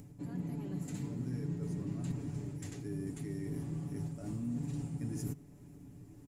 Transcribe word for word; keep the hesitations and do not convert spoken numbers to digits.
de personas este, que están en disciplina.